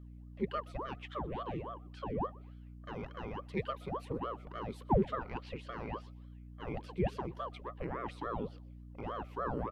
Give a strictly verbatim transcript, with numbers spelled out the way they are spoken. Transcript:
pick up some extra weight to uh, uh, take up some sort of uh, spiritual exercise uh, to do something to repair ourselves uh, for